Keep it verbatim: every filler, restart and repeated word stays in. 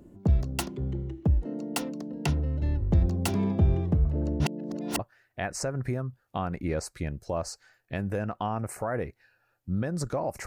At seven p.m. on E S P N Plus. And then on Friday, men's golf